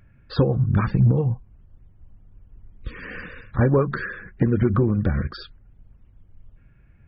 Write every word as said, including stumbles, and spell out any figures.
saw nothing more. I woke in the dragoon barracks.